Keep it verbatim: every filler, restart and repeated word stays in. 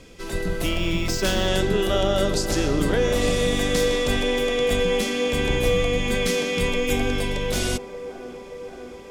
Peace and love still reign.